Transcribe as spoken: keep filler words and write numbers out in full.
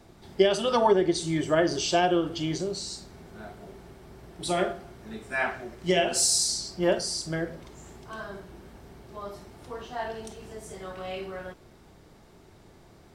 Yeah, that's another word that gets used, right? Is the shadow of Jesus. Example. I'm sorry? An example. Yes. Yes, Meredith. Um, well, it's foreshadowing Jesus in a way where, like,